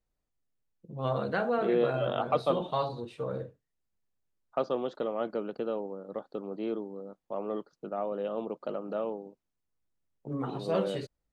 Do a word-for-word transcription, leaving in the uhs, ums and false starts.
ما ده بقى إيه، بيبقى سوء حصل حظ شوية. حصل مشكلة معاك قبل كده ورحت المدير و- وعملوا لك استدعاء ولي أمر والكلام ده و... ما و... حصلش